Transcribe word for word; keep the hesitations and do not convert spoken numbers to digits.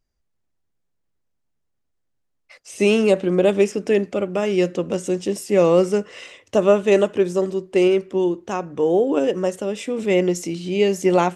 Sim, é a primeira vez que eu tô indo para a Bahia, tô bastante ansiosa. Tava vendo a previsão do tempo, tá boa, mas tava chovendo esses dias e lá